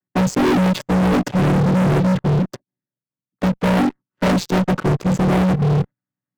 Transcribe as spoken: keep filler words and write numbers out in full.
Thanks so much for your time and your tweet. But there, fresh difficulties awaited me.